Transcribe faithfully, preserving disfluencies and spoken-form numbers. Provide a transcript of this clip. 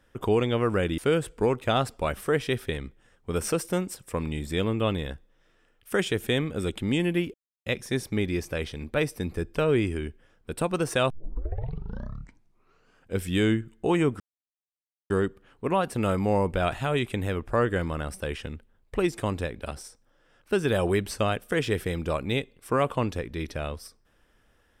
Recording of a radio first broadcast by Fresh F M with assistance from New Zealand On Air. Fresh F M is a community access media station based in Te Tauihu, the top of the south. If you or your group would like to know more about how you can have a program on our station, please contact us. Visit our website fresh f m dot net for our contact details.